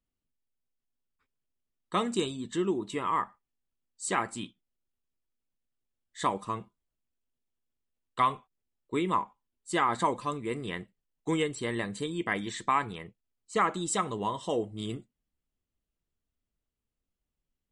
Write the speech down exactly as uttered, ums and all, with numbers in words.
刚建议之路卷二夏季。少康。刚，癸卯，夏少康元年，公元前两千一百一十八年，夏帝相的王后闵。